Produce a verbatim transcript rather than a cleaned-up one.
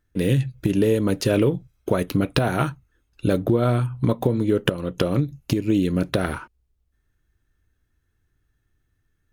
ne pi lee macalo kwac matar, lagwa ma komgi oton oton ki rii matar.